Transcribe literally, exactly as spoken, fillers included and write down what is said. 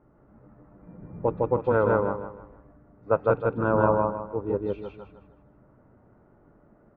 Odpoczęła, zaczerpnęła powietrze.